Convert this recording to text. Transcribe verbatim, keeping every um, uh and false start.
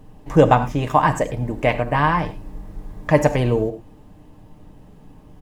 เผื่อบางทีเขาอาจจะเอ็นดูแกก็ได้ใครจะไปรู้